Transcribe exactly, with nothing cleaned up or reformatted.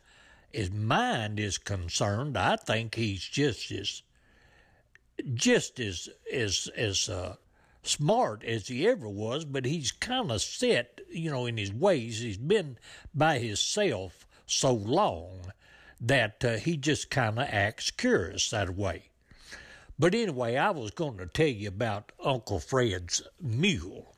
his mind is concerned, I think he's just as just as as as uh, smart as he ever was, but he's kind of set, you know, in his ways. He's been by himself so long that uh, he just kind of acts curious that way. But anyway, I was going to tell you about Uncle Fred's mule.